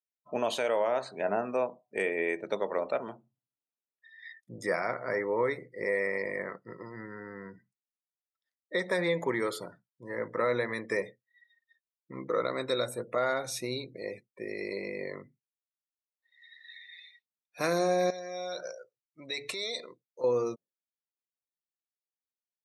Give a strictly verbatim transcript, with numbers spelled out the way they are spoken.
uno cero vas ganando, eh, te toca preguntarme. Ya, ahí voy. Eh, mm, esta es bien curiosa. Eh, probablemente, probablemente la sepas, sí. Este, ah, ¿de qué o